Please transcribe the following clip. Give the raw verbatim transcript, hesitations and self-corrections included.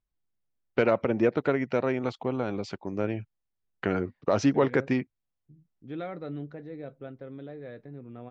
Pero aprendí a tocar guitarra ahí en la escuela, en la secundaria, que- así ¿En igual que a serio? ti. Yo la verdad nunca llegué a plantearme la idea de tener una